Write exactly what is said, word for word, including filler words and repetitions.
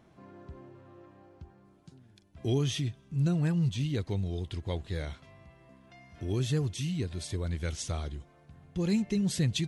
Hoje não é um dia como outro qualquer. Hoje é o dia do seu aniversário, porém tem um sentido